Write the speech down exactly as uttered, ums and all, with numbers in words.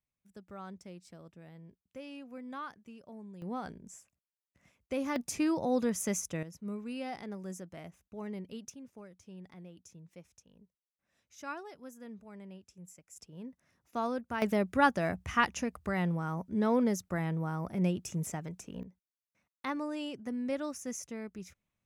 The Bronte children, they were not the only ones. They had two older sisters, Maria and Elizabeth, born in eighteen fourteen and eighteen fifteen. Charlotte was then born in eighteen sixteen, followed by their brother, Patrick Branwell, known as Branwell, in eighteen seventeen. Emily, the middle sister between